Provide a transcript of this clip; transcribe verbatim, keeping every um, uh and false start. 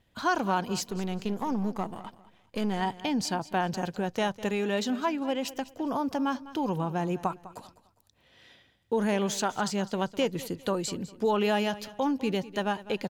Harvaan istuminenkin on mukavaa. Enää en saa päänsärkyä teatteriyleisön hajuvedestä, kun on tämä turvavälipakko. Urheilussa asiat ovat tietysti toisin. Puoliajat on pidettävä eikä